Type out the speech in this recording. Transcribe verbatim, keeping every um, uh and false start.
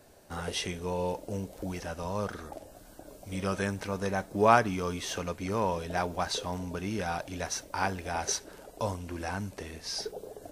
Llegó un cuidador, miró dentro del acuario y solo vio el agua sombría y las algas ondulantes.